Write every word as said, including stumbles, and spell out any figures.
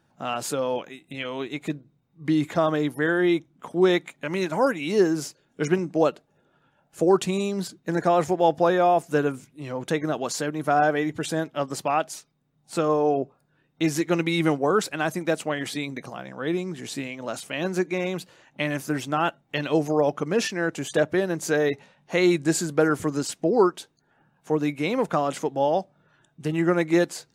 Uh, so, you know, it could become a very quick, I mean, it already is. There's been, what, four teams in the college football playoff that have, you know, taken up, what, seventy-five, eighty percent of the spots. So is it going to be even worse? And I think that's why you're seeing declining ratings. You're seeing less fans at games. And if there's not an overall commissioner to step in and say, hey, this is better for the sport, for the game of college football, then you're going to get